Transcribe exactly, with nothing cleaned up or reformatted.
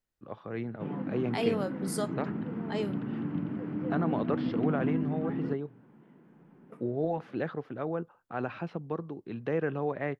الآخرين أو أيًا كان، ايوه بالظبط. صح؟ ايوه. أنا ما أقدرش أقول عليه إن هو وِحِش زيّهم، وهو في الآخر وفي الأول على حسب برضه الدايرة اللي هو قاعد